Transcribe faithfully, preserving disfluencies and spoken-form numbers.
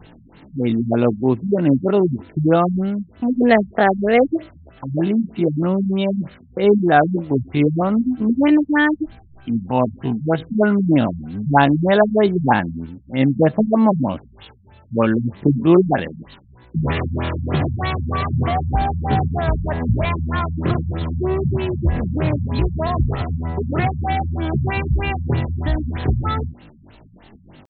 de la locución y producción, buenas tardes, Alicia Núñez en la locución, buenas, y por supuesto el mío, Daniela Bellán. Empezamos con los titulares.